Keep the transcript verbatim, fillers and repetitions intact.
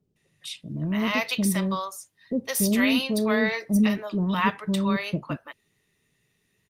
magic symbols, the strange words, and the laboratory equipment.